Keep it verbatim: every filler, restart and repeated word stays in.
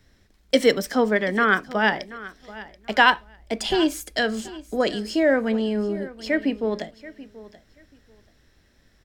if it was covert or not, but I got a taste of what you hear when you hear people that